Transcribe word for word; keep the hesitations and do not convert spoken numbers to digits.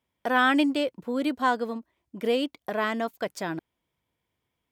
റാണിന്റെ ഭൂരിഭാഗവും great Rann of കച്ചാണ്.